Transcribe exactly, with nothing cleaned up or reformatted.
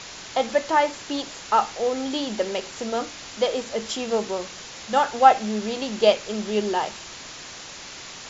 advertised speeds are only the maximum that is achievable, not what you really get in real life.